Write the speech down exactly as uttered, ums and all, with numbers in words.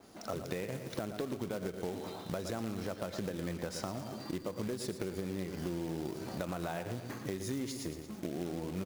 altera, portanto todo o cuidado é pouco, baseamos-nos a partir da alimentação e para poder se prevenir do, da malária, existe o